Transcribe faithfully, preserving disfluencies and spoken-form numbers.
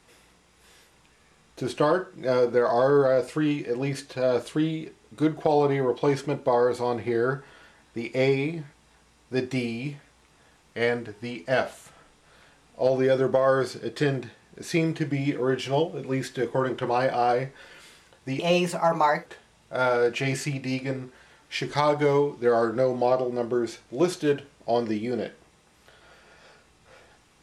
To start, uh, there are uh, three, at least uh, three good quality replacement bars on here. The A, the D, and the F. All the other bars tend, seem to be original, at least according to my eye. The A's are marked. Uh, J C Deegan, Chicago. There are no model numbers listed on the unit.